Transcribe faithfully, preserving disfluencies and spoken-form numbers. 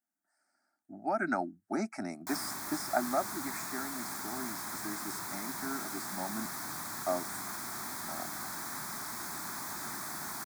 What an awakening. This, this, I love that you're sharing these stories because there's this anchor of this moment of uh,